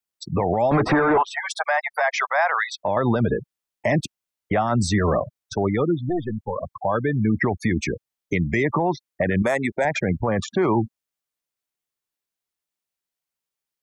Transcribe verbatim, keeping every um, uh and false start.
The raw materials used to manufacture batteries are limited. Enter Beyond Zero, Toyota's vision for a carbon-neutral future. In vehicles and in manufacturing plants, too.